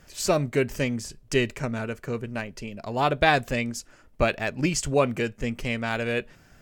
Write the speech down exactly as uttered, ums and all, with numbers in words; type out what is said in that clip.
some good things did come out of COVID nineteen. A lot of bad things, but at least one good thing came out of it.